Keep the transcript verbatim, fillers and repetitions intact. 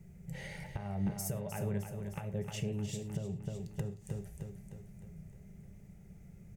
Um, so I would have either changed the, the, the, the, the